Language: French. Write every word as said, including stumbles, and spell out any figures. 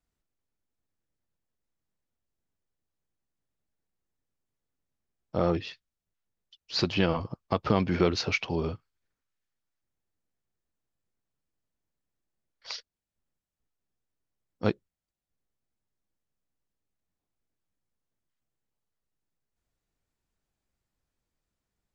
Ah oui, ça devient un peu imbuvable, ça, je trouve. Oui,